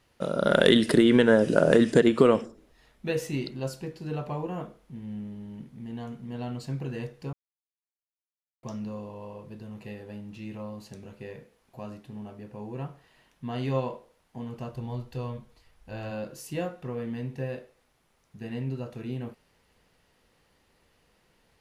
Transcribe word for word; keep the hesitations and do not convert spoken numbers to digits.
eh, il crimine, il, il pericolo. Beh sì, l'aspetto della paura mm, me ne han- me l'hanno sempre detto, quando vedono che vai in giro sembra che quasi tu non abbia paura, ma io ho notato molto, eh, sia probabilmente venendo da Torino,